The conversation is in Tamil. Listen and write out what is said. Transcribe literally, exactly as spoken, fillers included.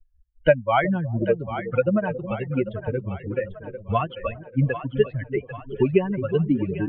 தன் வாழ்நாள் முழுவதும் பிரதமராக பதவியேற்ற பிறகும் கூட வாஜ்பாய் இந்த குற்றச்சாட்டை பொய்யான வதந்தி என்று